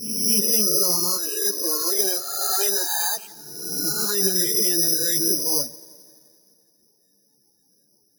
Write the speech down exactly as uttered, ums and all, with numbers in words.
these things going on at airport, we're going to find the path behind understanding the race of boy.